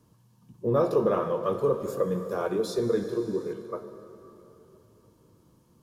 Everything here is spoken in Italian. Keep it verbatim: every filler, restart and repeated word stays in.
Un altro brano, ancora più frammentario, sembra introdurre il